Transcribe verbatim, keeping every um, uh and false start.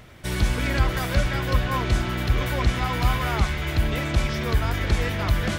Prihrávka, veľká možnosť. Luboš Klauhavra nezvýšil na stred jedna.